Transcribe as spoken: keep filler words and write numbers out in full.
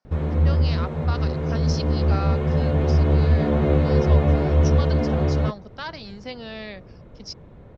분명히 아빠가 간식이가 그 모습을 보면서 그 중화등처럼 지나온 그 딸의 인생을 이렇게